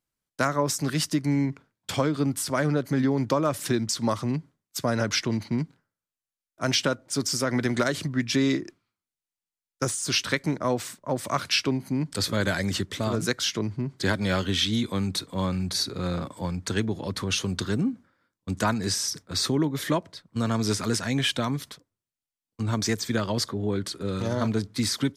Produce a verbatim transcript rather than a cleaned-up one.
daraus einen richtigen, teuren zweihundert Millionen Dollar Film zu machen, zweieinhalb Stunden, anstatt sozusagen mit dem gleichen Budget das zu strecken auf, auf acht Stunden. Das war ja der eigentliche Plan. Oder sechs Stunden. Sie hatten ja Regie und, und, äh, und Drehbuchautor schon drin. Und dann ist Solo gefloppt. Und dann haben sie das alles eingestampft und haben es jetzt wieder rausgeholt. Äh, ja. Haben die Skript,